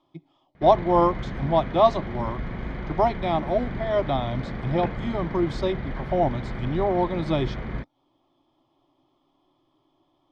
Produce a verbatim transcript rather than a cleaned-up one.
what works and what doesn't work, to break down old paradigms and help you improve safety performance in your organization.